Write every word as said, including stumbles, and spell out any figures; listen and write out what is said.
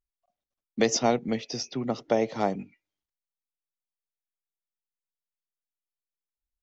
Weshalb möchtest du nach Bergheim?